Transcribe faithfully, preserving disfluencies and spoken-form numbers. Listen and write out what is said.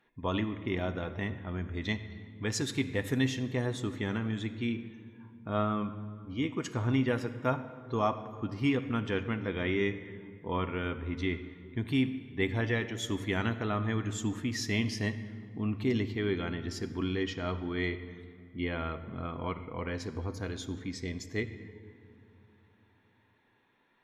بالی would کے یاد آتے ہیں ہمیں بھیجیں. ویسے اس کی ڈیفینیشن کیا ہے صوفیانہ میوزک کی؟ آ, یہ کچھ کہا نہیں جا سکتا، تو آپ خود ہی اپنا ججمنٹ لگائیے اور بھیجیے، کیونکہ دیکھا جائے جو صوفیانہ کلام ہے وہ جو صوفی سینٹس ہیں ان کے لکھے ہوئے گانے، جیسے بلے شاہ ہوئے یا اور اور ایسے بہت سارے صوفی سینٹس تھے